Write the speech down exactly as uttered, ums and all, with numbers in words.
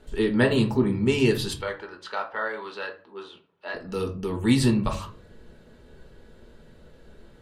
It, many, including me, have suspected that Scott Perry was at was at the the reason behind